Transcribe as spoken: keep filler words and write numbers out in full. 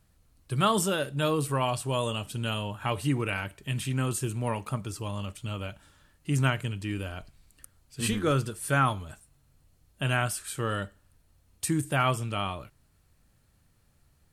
Demelza knows Ross well enough to know how he would act, and she knows his moral compass well enough to know that he's not going to do that. So mm-hmm. she goes to Falmouth and asks for two thousand dollars.